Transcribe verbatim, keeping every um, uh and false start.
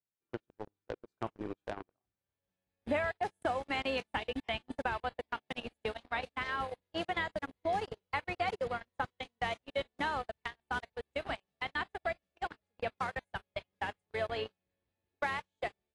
principles that this company was founded on. There are just so many exciting things about what the company is doing right now. Even as an employee, every day you learn something that you didn't know that Panasonic was doing. And that's a great feeling to be a part of something that's really fresh and